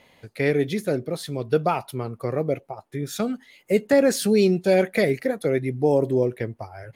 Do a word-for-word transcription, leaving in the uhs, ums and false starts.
che è il regista del prossimo The Batman con Robert Pattinson, e Terence Winter, che è il creatore di Boardwalk Empire.